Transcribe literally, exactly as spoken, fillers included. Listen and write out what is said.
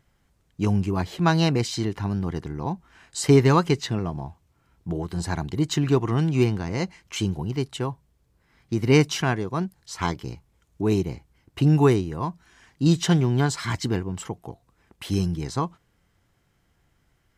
용기와 희망의 메시지를 담은 노래들로 세대와 계층을 넘어 모든 사람들이 즐겨 부르는 유행가의 주인공이 됐죠. 이들의 친화력은 사계, 왜 이래, 빙고에 이어 이천육 년 사 집 앨범 수록곡 비행기에서